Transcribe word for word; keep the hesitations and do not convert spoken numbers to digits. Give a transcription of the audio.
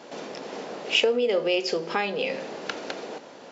Show me the way to Pioneer.